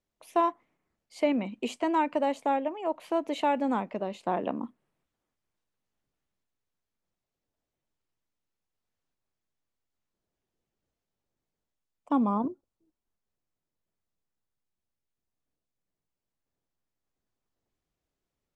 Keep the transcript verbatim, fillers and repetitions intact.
Yoksa şey mi, işten arkadaşlarla mı yoksa dışarıdan arkadaşlarla mı? Tamam.